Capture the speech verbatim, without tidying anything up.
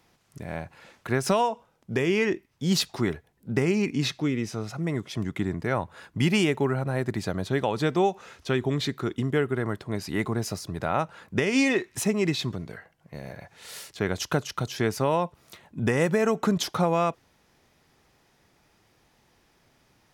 네. 그래서 내일 이십구 일, 내일 이십구 일이 있어서 삼백육십육 일인데요. 미리 예고를 하나 해드리자면 저희가 어제도 저희 공식 그 인별그램을 통해서 예고를 했었습니다. 내일 생일이신 분들, 예, 저희가 축하 축하 추에서 네 배로 큰 축하와